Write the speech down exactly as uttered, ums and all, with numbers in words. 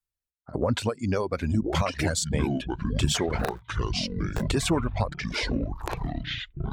I want to let you know about a new podcast named Disorder. Disorder Podcast.